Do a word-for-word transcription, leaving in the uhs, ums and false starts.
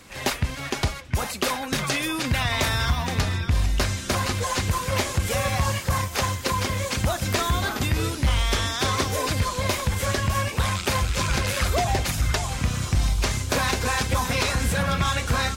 What you gonna do now? Yeah. What you gonna do now? Clap, clap your hands, everybody clap.